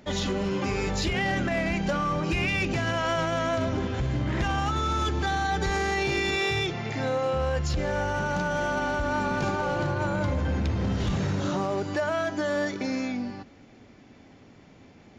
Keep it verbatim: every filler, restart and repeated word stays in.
兄弟姐妹都一样，好大的一个家，好大的一